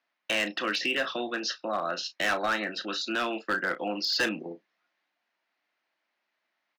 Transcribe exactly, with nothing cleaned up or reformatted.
and Torcida-Hovens-Flas alliance was known for their own symbol.